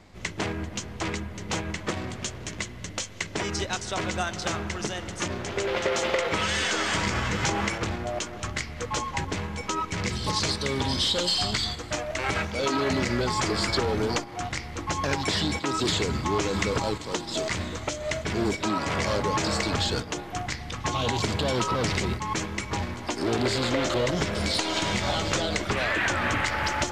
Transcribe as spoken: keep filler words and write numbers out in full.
D J Extravaganza presents This is Dirty Shaker. My name is Mister Sterling. I'm chief musician, Rolando Alfonso. O D, Order of Distinction. Hi, this is Gary Crosby. Well, this is Rico. I'm Danny Clark.